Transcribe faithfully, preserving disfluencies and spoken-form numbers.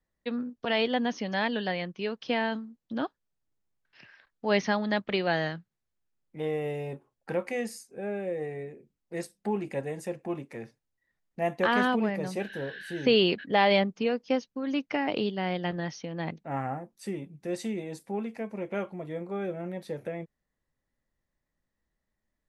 Em, Por ahí la nacional o la de Antioquia, ¿no? ¿O esa una privada? Eh, creo que es, eh, es pública, deben ser públicas. La de Antioquia es Ah, pública, bueno, ¿cierto? Sí. sí, la de Antioquia es pública y la de la nacional. Ajá, sí. Entonces sí, es pública porque claro, como yo vengo de una universidad también